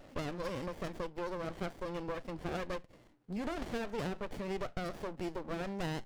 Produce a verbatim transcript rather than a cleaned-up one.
family in a sense. Like, you're the one hustling and working hard. Like, you don't have the opportunity to also be the one that